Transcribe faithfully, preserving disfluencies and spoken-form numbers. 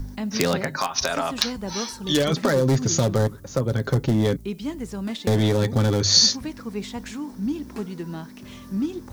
I feel like I coughed that up. Yeah, it was probably at least a sub, or, a sub and a cookie, and maybe like one of those